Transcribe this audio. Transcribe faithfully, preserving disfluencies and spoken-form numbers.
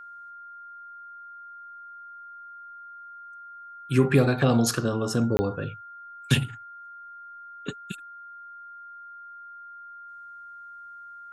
E o pior é que aquela música delas é boa, velho.